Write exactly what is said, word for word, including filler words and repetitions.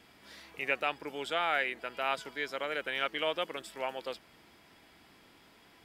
intentàvem proposar i intentar sortir des de darrere, tenir la pilota, però ens trobàvem moltes